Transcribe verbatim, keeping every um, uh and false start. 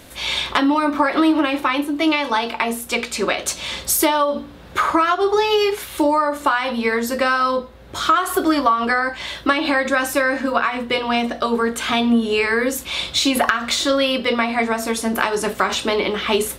And more importantly, when I find something I like, I stick to it. So probably four or five years ago, possibly longer, my hairdresser, who I've been with over ten years, she's actually been my hairdresser since I was a freshman in high school.